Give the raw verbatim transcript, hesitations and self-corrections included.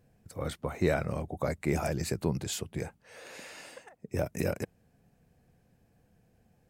Olisipa hienoa, kun kaikki ihailisi ja tuntisi sut. Ja, ja, ja,